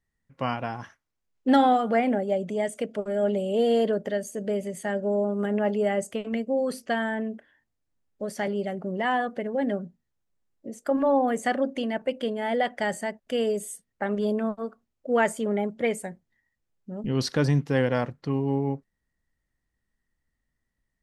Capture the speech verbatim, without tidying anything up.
para... No, bueno, y hay días que puedo leer, otras veces hago manualidades que me gustan o salir a algún lado, pero bueno, es como esa rutina pequeña de la casa que es también o- cuasi una empresa, ¿no? Y buscas integrar tu